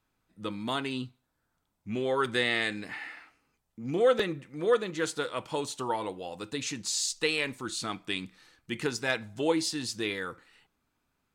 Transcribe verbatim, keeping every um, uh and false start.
the money more than more than more than just a, a poster on a wall, that they should stand for something because that voice is there.